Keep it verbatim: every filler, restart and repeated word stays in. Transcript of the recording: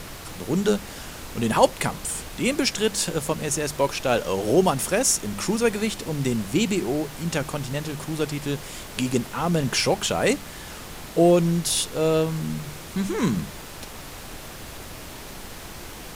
Runde. Und den Hauptkampf, den bestritt vom S C S Boxstall Roman Fress im Cruisergewicht um den W B O Intercontinental Cruiser-Titel gegen Armen Ksokzai. Und, ähm, hm,